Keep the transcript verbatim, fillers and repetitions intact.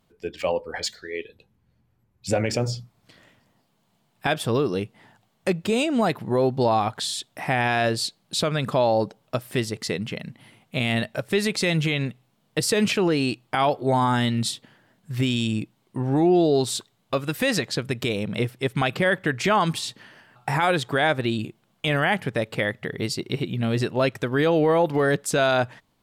the developer has created. Does that make sense? Absolutely. A game like Roblox has something called a physics engine. And a physics engine essentially outlines the rules of the physics of the game. If if my character jumps, how does gravity interact with that character? Is it, you know, is it like the real world where it's uh